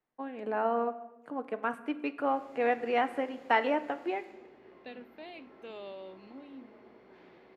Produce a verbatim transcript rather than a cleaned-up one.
Un helado como que más típico que vendría a ser Italia también. Perfecto, muy